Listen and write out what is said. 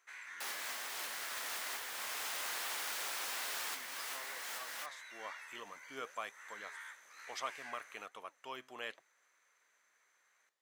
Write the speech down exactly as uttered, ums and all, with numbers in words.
Yhdysvalloissa on kasvua ilman työpaikkoja. Osakemarkkinat ovat toipuneet.